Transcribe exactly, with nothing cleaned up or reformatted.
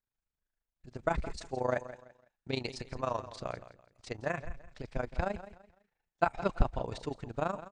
But the brackets for it mean it's a command, so it's in there. Click OK. That hookup I was talking about,